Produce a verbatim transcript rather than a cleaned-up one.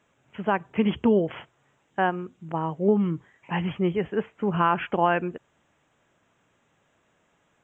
zu sagen, finde ich doof. Ähm, warum? Weiß ich nicht, es ist zu haarsträubend.